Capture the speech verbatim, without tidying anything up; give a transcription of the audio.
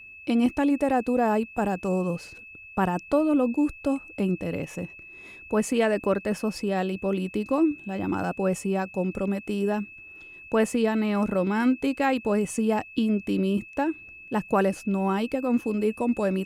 En esta literatura hay para todos, para todos los gustos e intereses. Poesía de corte social y político, la llamada poesía comprometida, poesía neorromántica y poesía intimista, las cuales no hay que confundir con poemi-